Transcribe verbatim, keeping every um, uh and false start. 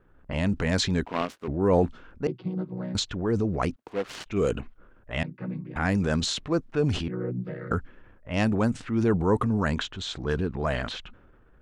and passing across the world, they came at last to where the white cliff stood, and coming behind them split them here and there, and went through their broken ranks to Slid at last.